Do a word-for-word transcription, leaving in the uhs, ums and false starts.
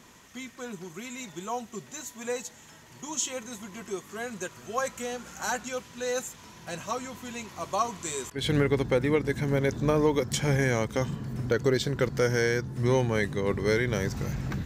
people who really belong to this village. Do share this video to your friends that boy came at your place and how you're feeling about this. Mission मेरे को तो पहली बार देखा मैंने, इतना लोग अच्छा है यहाँ का, डेकोरेशन करता है. Oh my God, very nice guy.